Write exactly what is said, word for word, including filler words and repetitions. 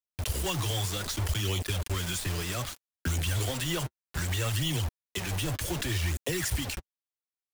Trois grands axes prioritaires pour la de Sévria, le bien grandir, le bien vivre et le bien protéger. Elle explique.